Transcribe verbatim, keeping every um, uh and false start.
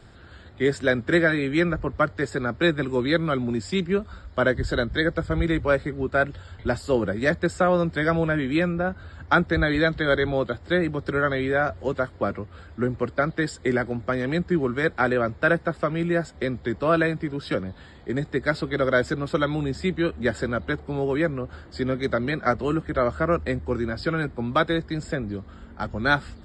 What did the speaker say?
que es la entrega de viviendas por parte de Senapred del gobierno al municipio para que se la entregue a esta familia y pueda ejecutar las obras. Ya este sábado entregamos una vivienda, antes de Navidad entregaremos otras tres y posterior a Navidad otras cuatro. Lo importante es el acompañamiento y volver a levantar a estas familias entre todas las instituciones. En este caso quiero agradecer no solo al municipio y a Senapred como gobierno, sino que también a todos los que trabajaron en coordinación en el combate de este incendio, a CONAF,